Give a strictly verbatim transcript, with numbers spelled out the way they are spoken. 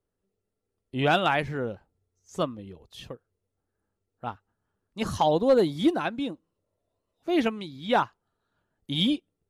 原来是这么有趣儿，是吧？你好多的疑难病，为什么疑呀？疑